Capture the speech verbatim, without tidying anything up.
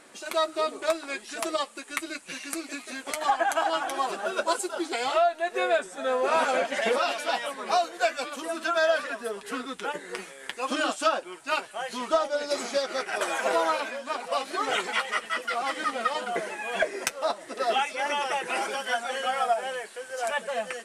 Şadamdan belli, kızıl attı, kızıl etti, kızıl tilki falan falan falan. Basit bir şey ya. Ya ne demezsin ama. Al bir dakika, Turgut'u merak ediyorum, Turgut'u. Turgut say. Turgut'a böyle de bir şey katma. Tamam abim, bak abim ver. Abim ver, abim ver.